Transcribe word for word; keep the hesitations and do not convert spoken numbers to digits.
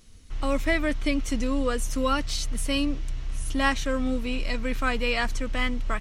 Our favorite thing to do was to watch the same slasher movie every Friday after band practice.